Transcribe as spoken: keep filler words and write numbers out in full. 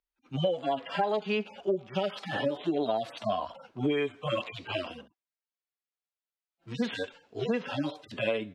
more vitality, or just a healthier lifestyle with Barkeep Health. Visit live health today